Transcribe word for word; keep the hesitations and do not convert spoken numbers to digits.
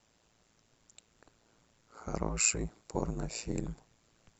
хороший порнофильм